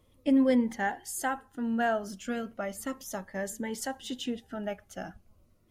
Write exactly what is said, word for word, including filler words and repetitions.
In winter, sap from wells drilled by sapsuckers may substitute for nectar.